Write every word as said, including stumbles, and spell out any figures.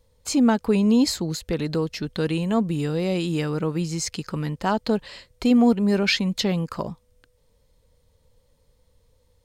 Cima koji nisu uspjeli doći u Torino bio je i eurovizijski komentator Timur Mirošinčenko.